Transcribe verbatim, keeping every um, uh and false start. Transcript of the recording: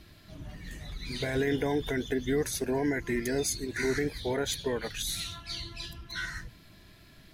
Balindong contributes raw materials including forest products.